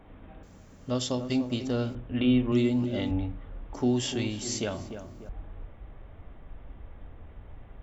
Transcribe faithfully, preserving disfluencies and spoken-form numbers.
Law Shau Ping Peter, Li Rulin and Khoo Swee Chiow.